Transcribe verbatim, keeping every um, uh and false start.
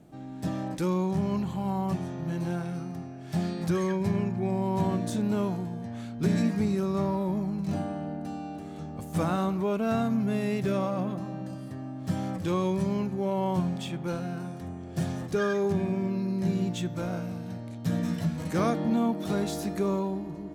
Don't haunt me now, don't want to know, leave me alone. I found what I'm made of, don't want you back, don't need you back. Got no place to go,